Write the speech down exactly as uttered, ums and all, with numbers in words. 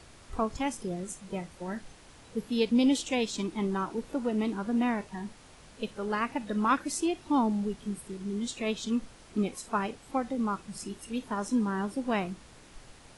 Protest is, therefore, with the administration and not with the women of America. If the lack of democracy at home weakens the administration in its fight for democracy three thousand miles away,